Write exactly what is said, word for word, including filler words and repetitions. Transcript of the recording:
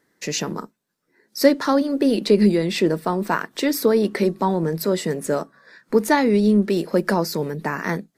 是什么。所以抛硬币这个原始的方法之所以可以帮我们做选择，不在于硬币会告诉我们答案，